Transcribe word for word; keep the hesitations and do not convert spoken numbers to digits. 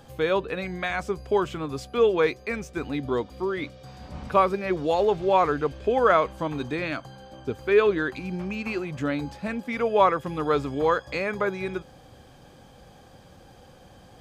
failed and a massive portion of the spillway instantly broke free, causing a wall of water to pour out from the dam. The failure immediately drained ten feet of water from the reservoir, and by the end of